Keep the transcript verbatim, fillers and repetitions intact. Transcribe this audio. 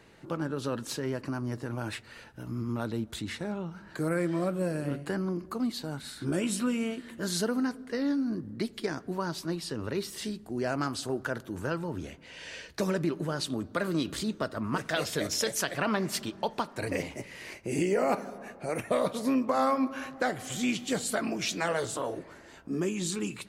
Pane dozorce, jak na mě ten váš mladý přišel? Korej mladý? Ten komisař. Mejzlík? Zrovna ten. Dyk, já u vás nejsem v rejstříku, já mám svou kartu ve Lvově. Tohle byl u vás můj první případ a makal jsem seca kramensky opatrně. Jo, Rosenbaum, tak příště se už nalezou. Mejzlík